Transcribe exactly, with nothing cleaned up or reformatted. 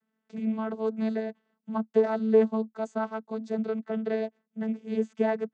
Clean ಮಾಡಿ ಹೋದ್ಮೇಲೆ ಮತ್ತೆ ಅಲ್ಲೇ ಹೋಗಿ ಕಸ ಹಾಕೋ ಜನರನ್ನ ಕಂಡ್ರೆ ನಂಗೆ ಹೇಸಿಗೆ ಆಗುತ್ತೆ.